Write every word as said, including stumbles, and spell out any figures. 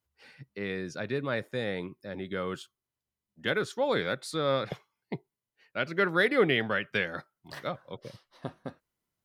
is I did my thing, and he goes, Dennis Foley, that's uh, that's a good radio name right there. I'm like, oh, okay.